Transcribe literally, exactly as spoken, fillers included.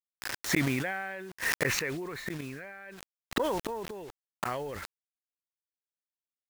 similar, el seguro es similar, todo, todo, todo. Ahora,